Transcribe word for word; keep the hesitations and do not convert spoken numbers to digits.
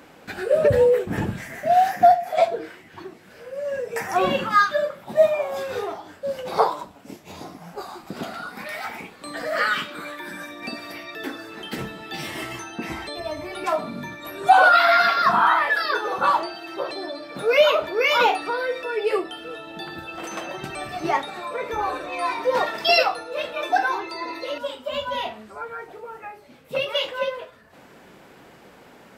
Yes. Take it, take it, take it. Come on, come on, guys. Take it, take it.